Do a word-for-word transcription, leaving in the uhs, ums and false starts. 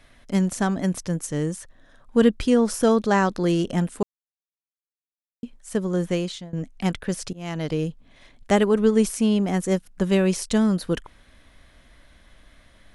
in some instances, would appeal so loudly and for civilization and Christianity that it would really seem as if the very stones would